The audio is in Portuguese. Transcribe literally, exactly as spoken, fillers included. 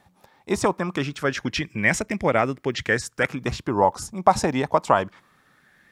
Esse é o tema que a gente vai discutir nessa temporada do podcast Tech Leadership Rocks, em parceria com a Tribe.